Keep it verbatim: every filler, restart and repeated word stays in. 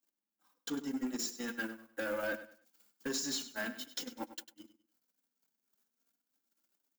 twenty minutes in, and uh, there's this man, he came up to me.